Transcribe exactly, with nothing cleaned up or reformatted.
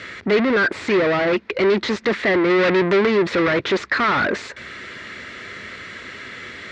They do not see alike, and each is defending what he believes a righteous cause.